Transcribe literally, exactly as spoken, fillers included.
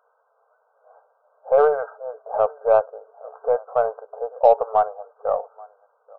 Harry refused to help Jackie, instead planning to take all the money himself.